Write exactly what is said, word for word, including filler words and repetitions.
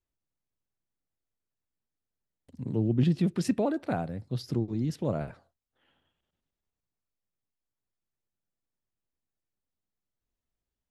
O objetivo principal é entrar, né? Construir e explorar.